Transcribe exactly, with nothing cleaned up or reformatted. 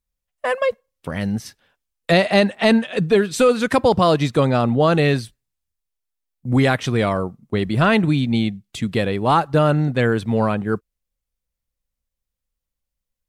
and my friends. And, and, and there's, so there's a couple apologies going on. One is we actually are way behind. We need to get a lot done. There's more on your